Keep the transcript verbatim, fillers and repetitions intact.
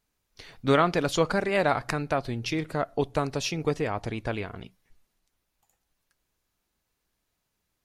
Durante la sua carriera ha cantato in circa ottantacinque teatri italiani.